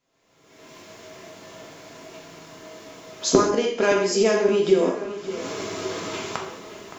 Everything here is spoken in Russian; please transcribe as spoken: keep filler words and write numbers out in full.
смотреть про обезьян видео